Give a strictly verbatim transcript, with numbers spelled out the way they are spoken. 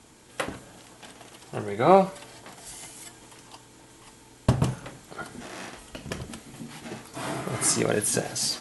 There we go. Let's see what it says.